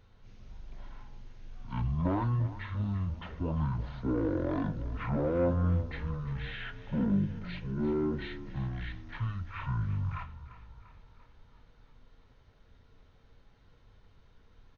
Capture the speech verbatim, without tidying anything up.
In nineteen twenty-five, John T. Scopes lost his teaching